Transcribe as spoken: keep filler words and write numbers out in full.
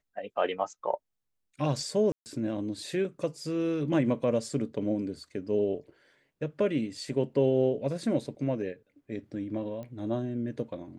何かありますか？あ、そうですね。あの、就活、まあ今からすると思うんですけど、やっぱり仕事、私もそこまで、えっと、今がななねんめとかなの